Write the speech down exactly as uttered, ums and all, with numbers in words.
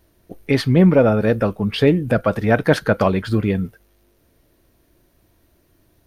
És membre de dret del Consell de Patriarques Catòlics d'Orient.